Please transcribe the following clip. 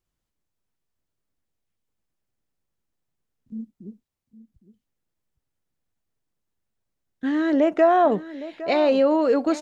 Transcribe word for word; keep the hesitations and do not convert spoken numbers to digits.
Ah, legal. É, eu, eu